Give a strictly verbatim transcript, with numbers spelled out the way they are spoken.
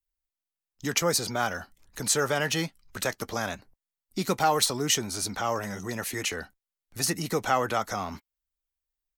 Your choices matter. Conserve energy, protect the planet. EcoPower Solutions is empowering a greener future. Visit eco power dot com.